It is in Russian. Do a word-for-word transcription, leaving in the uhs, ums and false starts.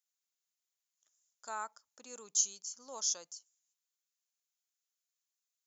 как приручить лошадь